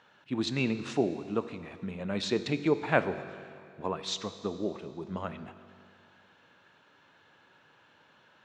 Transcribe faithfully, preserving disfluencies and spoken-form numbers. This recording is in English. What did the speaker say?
He was leaning forward, looking at me, and I said, "Take your paddle," while I struck the water with mine.